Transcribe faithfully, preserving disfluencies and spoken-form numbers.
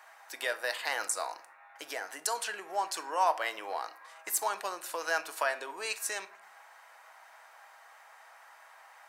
to get their hands on. Again, they don't really want to rob anyone. It's more important for them to find the victim